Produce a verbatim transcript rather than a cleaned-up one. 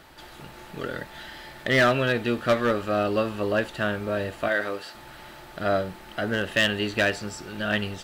whatever. Anyhow, I'm going to do a cover of uh, Love of a Lifetime by Firehouse. Uh, I've been a fan of these guys since the nineties.